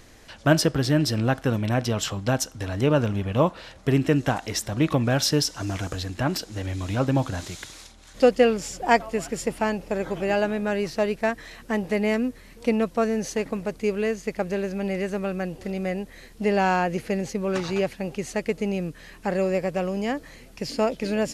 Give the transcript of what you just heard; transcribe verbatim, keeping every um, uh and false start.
Van ser presents en l'acte d'homenatge als soldats de la lleva del biberó per intentar establir converses amb els representants de Memorial Democràtic. Tots els actes que se fan per recuperar la memòria històrica entenem que no poden ser compatibles de cap de les maneres amb el manteniment de la diferent simbologia franquista que tenim arreu de Catalunya, que és una